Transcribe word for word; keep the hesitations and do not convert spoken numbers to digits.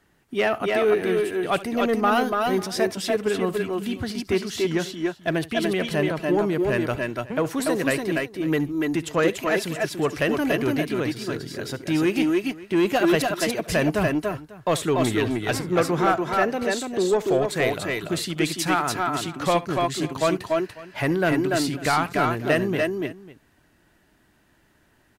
Ja, og, ja, det, er jo, og det er nemlig meget, meget interessant, så siger du på den måde, fordi lige præcis det, du siger, at man spiser mere planter og bruger mere planter, er jo fuldstændig rigtigt, men, men det tror jeg ikke, altså hvis du spurgte planterne, det er jo det, de var interesseret i. Altså, det er jo ikke, det er jo ikke at respektere planter og slå dem ihjel. Altså, når du har planternes store fortaler, du kan sige vegetaren, du kan sige kokken, du kan sige grønt, handlerne, du kan sige gartnerne, landmænd,